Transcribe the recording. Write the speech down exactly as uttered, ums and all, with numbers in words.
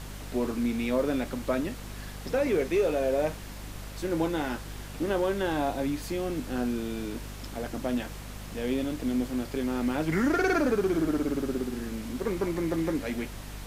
por mini horda en la campaña. Estaba divertido, la verdad. Es una buena una buena adición al, a la campaña. Ya vieron, tenemos una estrella nada más. Ay, güey.